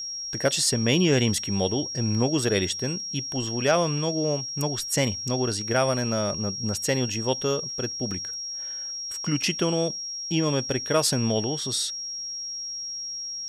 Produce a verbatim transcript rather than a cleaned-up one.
Така че семейният римски модул е много зрелищен и позволява много, много сцени, много разиграване на, на, на сцени от живота пред публика. Включително имаме прекрасен модул с